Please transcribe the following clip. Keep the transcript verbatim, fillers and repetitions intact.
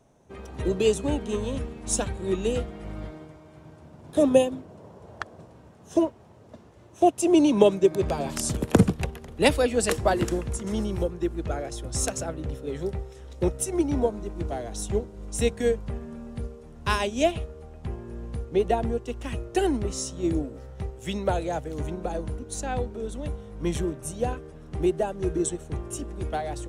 Ou besoin gagner sacré quand même font font petit minimum de préparation. Les frères Joseph parlent d'un petit minimum de préparation. Ça ça veut dire frère Jo, un petit minimum de préparation, c'est que ailleurs mesdames yo te qu'attendre messieurs yo vinn marier avec yo, vinn ba yo tout ça au besoin, mais je dis à mesdames yo besoin faut petite préparation